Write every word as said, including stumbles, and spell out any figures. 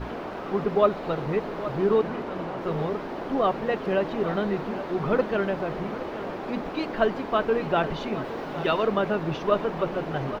Football स्पर्धेत विरोधी संघासमोर तू आपल्या खेळाची रणनीती उघड करण्यासाठी इतकी खालची पातळी गाठशील यावर माझा विश्वासच बसत नाही.